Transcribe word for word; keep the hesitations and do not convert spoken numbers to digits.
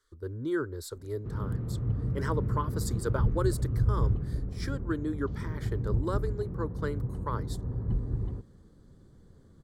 the nearness of the end times, and how the prophecies about what is to come should renew your passion to lovingly proclaim Christ